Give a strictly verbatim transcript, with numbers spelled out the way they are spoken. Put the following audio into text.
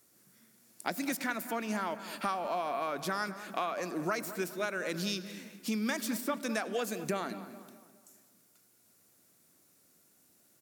I think it's kind of funny how, how uh, uh, John uh, writes this letter, and he, he mentions something that wasn't done.